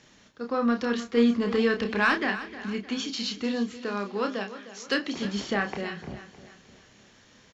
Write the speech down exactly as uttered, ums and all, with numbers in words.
Какой мотор стоит на Toyota Prado две тысячи четырнадцатого года сто пятидесятая?